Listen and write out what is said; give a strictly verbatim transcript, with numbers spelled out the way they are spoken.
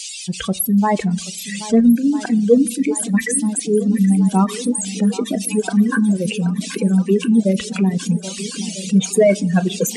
Und trotzdem weiter. Während du noch ein winziges Wachstumsleben in meinem Bauch schießt, darf ich als Hebamme andere Kinder auf ihrem Weg in die Welt begleiten. Nicht selten habe ich das